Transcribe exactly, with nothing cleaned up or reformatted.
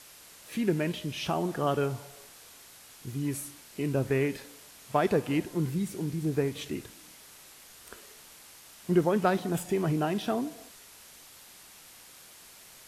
Viele Menschen schauen gerade, wie es in der Welt weitergeht und wie es um diese Welt steht. Und wir wollen gleich in das Thema hineinschauen.